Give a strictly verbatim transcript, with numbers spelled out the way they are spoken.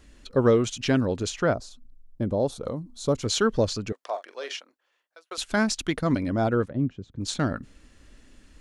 arose general distress, and also such a surplusage of population as was fast becoming a matter of anxious concern.